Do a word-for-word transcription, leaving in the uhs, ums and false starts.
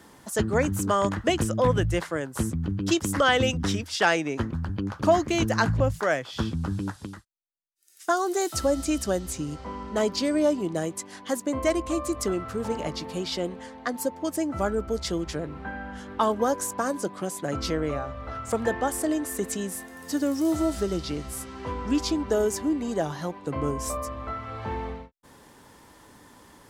A great smile makes all the difference. Keep smiling, keep shining. Colgate Aqua Fresh. Founded twenty twenty, Nigeria Unite has been dedicated to improving education and supporting vulnerable children. Our work spans across Nigeria, from the bustling cities to the rural villages, reaching those who need our help the most.